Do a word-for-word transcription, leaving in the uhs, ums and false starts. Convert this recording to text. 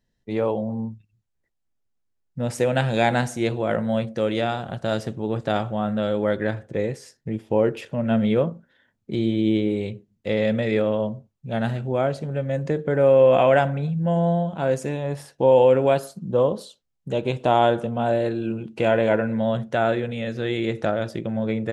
Dio un, no sé, unas ganas así de jugar modo historia. Hasta hace poco estaba jugando el Warcraft tres Reforged con un amigo y eh, me dio ganas de jugar simplemente, pero ahora mismo a veces juego Overwatch dos ya que está el tema del que agregaron modo Stadium y eso y está así como que